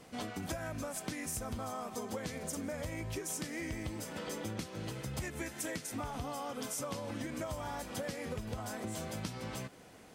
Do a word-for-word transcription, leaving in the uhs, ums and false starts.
There must be some other way to make you see. If it takes my heart and soul, you know I'd pay the price.